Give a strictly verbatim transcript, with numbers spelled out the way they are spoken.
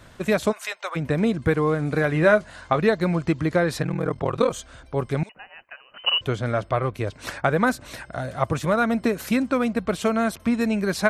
Decía, son ciento veinte mil, pero en realidad habría que multiplicar ese número por dos, porque muchos en las parroquias. Además, aproximadamente ciento veinte personas piden ingresar